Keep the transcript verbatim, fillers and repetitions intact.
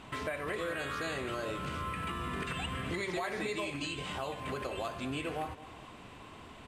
better it. You know what I'm saying? Like, you mean why do people do you need help with a what? Do you need a what?